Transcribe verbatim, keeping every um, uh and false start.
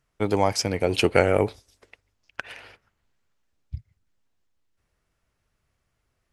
मेरे दिमाग से निकल चुका है अब।